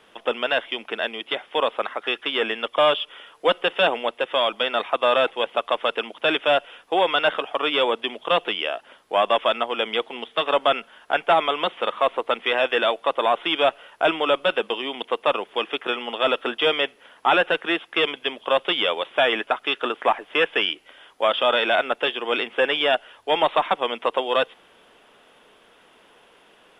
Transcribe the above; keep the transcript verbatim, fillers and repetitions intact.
المناخ يمكن أن يتيح فرصا حقيقية للنقاش والتفاهم والتفاعل بين الحضارات والثقافات المختلفة هو مناخ الحرية والديمقراطية. وأضاف أنه لم يكن مستغربا أن تعمل مصر خاصة في هذه الأوقات العصيبة الملبدة بغيوم التطرف والفكر المنغلق الجامد على تكريس قيم الديمقراطية والسعي لتحقيق الإصلاح السياسي. وأشار إلى أن التجربة الإنسانية وما صاحبها من تطورات